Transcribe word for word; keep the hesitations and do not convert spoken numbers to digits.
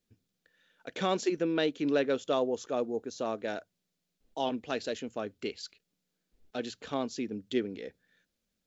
I can't see them making Lego Star Wars Skywalker Saga on PlayStation five disc. I just can't see them doing it.